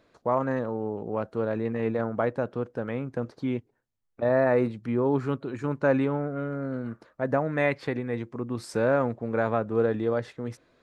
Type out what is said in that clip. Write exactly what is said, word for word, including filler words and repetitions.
Qual, né? O, o ator ali, né? Ele é um baita ator também, tanto que é, a H B O junto, junta ali um, um- vai dar um match ali, né? De produção com gravador ali. Eu acho que um